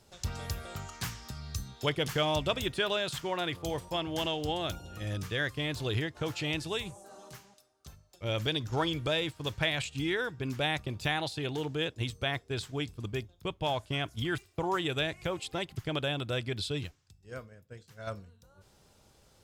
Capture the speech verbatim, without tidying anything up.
Wake Up Call, W T L S, Score ninety-four, Fun one oh one. And Derek Ansley here. Coach Ansley, uh, been in Green Bay for the past year, been back in Tallahassee a little bit. He's back this week for the big football camp, year three of that. Coach, thank you for coming down today. Good to see you. Yeah, man. Thanks for having me.